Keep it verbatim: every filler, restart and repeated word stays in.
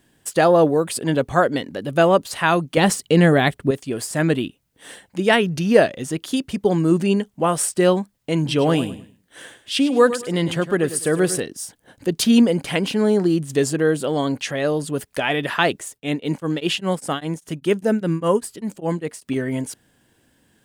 Stella works in a department that develops how guests interact with Yosemite. The idea is to keep people moving while still enjoying. enjoying. She, she works, works in interpretive, interpretive services. Service. The team intentionally leads visitors along trails with guided hikes and informational signs to give them the most informed experience.